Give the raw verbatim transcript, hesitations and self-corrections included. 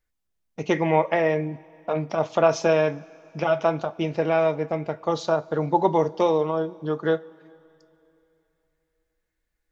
Es que como en tantas frases da tantas pinceladas de tantas cosas, pero un poco por todo, ¿no? Yo creo.